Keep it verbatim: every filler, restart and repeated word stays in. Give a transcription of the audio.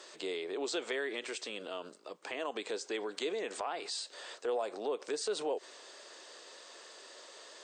gave. It was a very interesting um, a panel because they were giving advice. They're like, look, this is what